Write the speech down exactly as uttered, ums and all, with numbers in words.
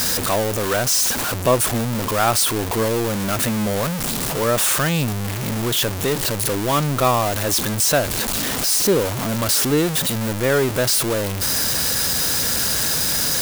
like all the rest, above whom the grass will grow and nothing more? Or a frame in which a bit of the one God has been set? Still, I must live in the very best way.